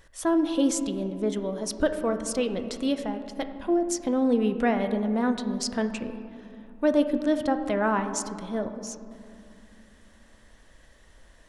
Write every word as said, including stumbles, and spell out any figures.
Some hasty individual has put forth a statement to the effect that poets can only be bred in a mountainous country, where they could lift up their eyes to the hills.